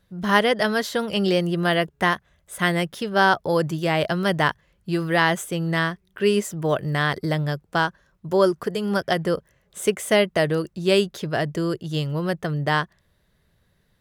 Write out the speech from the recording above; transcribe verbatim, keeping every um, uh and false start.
ꯚꯥꯔꯠ ꯑꯃꯁꯨꯡ ꯏꯪꯂꯦꯟꯒꯤ ꯃꯔꯛꯇ ꯁꯥꯟꯅꯈꯤꯕ ꯑꯣ.ꯗꯤ.ꯑꯥꯏ. ꯑꯃꯗ ꯌꯨꯕꯔꯥꯖ ꯁꯤꯡꯅ ꯀ꯭ꯔꯤꯁ ꯕ꯭ꯔꯣꯗꯅ ꯂꯪꯉꯛꯄ ꯕꯣꯜ ꯈꯨꯗꯤꯡꯃꯛ ꯑꯗꯨ ꯁꯤꯛꯁꯔ ꯇꯔꯨꯛ ꯌꯩꯈꯤꯕ ꯑꯗꯨ ꯌꯦꯡꯕ ꯃꯇꯝꯗ